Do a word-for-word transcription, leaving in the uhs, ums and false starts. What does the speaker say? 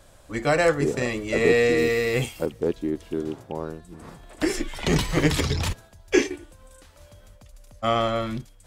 We got everything, yeah, yay! I bet, you, I bet you it's really boring. um.